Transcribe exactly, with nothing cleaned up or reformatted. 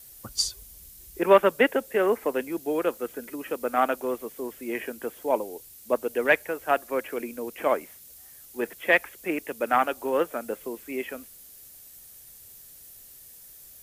It was a bitter pill for the new board of the Saint Lucia Banana Growers Association to swallow, but the directors had virtually no choice, with checks paid to banana growers and associations